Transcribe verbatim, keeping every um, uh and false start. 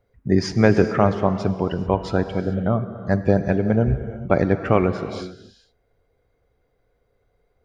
They smelter transforms important bauxite to alumina and then aluminum by electrolysis.